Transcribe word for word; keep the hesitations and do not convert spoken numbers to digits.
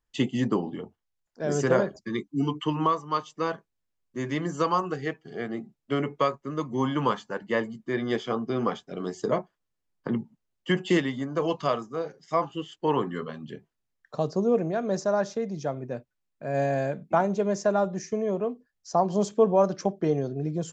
çekici de oluyor. Evet, Mesela evet. hani unutulmaz maçlar dediğimiz zaman da hep hani dönüp baktığında gollü maçlar, gelgitlerin yaşandığı maçlar mesela. Hani Türkiye Ligi'nde o tarzda Samsunspor oynuyor bence. Katılıyorum ya. Mesela şey diyeceğim bir de. Ee, bence mesela düşünüyorum. Samsunspor bu arada çok beğeniyordum. Ligin